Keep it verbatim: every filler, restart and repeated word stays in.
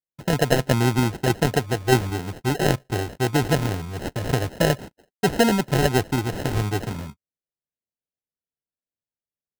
think about the movies, they think of the visuals, the actors, the design, the special effects, the cinematography, the sound design.